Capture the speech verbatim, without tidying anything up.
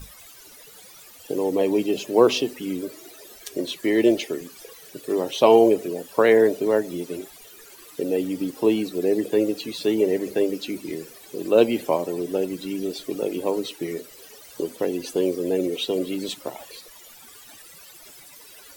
And Lord, may we just worship you in spirit and truth, and through our song and through our prayer and through our giving. And may you be pleased with everything that you see and everything that you hear. We love you, Father. We love you, Jesus. We love you, Holy Spirit. We pray these things in the name of your Son, Jesus Christ.